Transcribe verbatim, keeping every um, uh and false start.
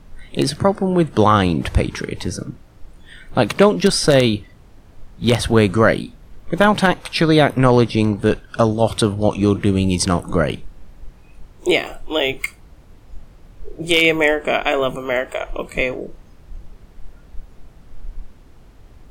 It's a problem with blind patriotism. Like, don't just say, yes, we're great, without actually acknowledging that a lot of what you're doing is not great. Yeah, like, yay America, I love America. Okay, well,